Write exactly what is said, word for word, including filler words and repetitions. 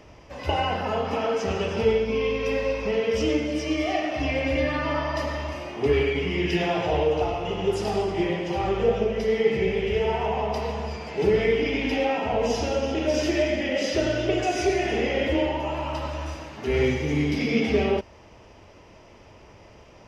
把好好唱的回忆渐渐变了，为了大地的草原它的月亮，为了生命的血液，生命的血光，每一条。